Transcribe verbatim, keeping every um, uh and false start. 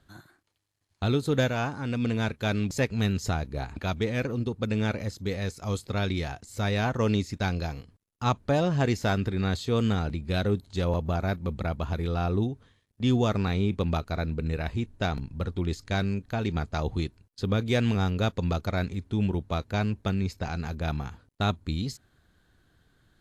Halo saudara, Anda mendengarkan segmen Saga K B R untuk pendengar S B S Australia. Saya Roni Sitanggang. Apel Hari Santri Nasional di Garut, Jawa Barat beberapa hari lalu diwarnai pembakaran bendera hitam bertuliskan kalimat tauhid. Sebagian menganggap pembakaran itu merupakan penistaan agama. Tapi